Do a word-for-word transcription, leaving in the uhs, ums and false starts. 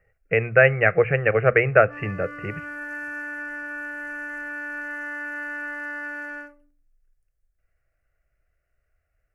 εννιά εννιακόσια εννιακόσια πενήντα σύντα tips.